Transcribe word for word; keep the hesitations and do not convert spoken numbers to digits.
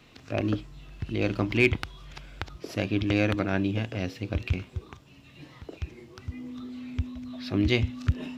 पहली layer complete. Second layer बनानी है ऐसे करके, समझे।